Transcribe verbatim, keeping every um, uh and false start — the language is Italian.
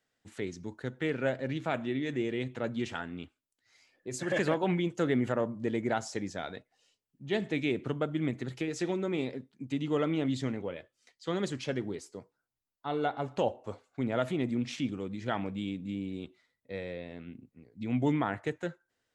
Facebook per rifarli rivedere tra dieci anni. E so perché sono convinto che mi farò delle grasse risate. Gente che probabilmente, perché secondo me, ti dico la mia visione qual è, secondo me succede questo, al, al top, quindi alla fine di un ciclo, diciamo, di, di, eh, di un bull market,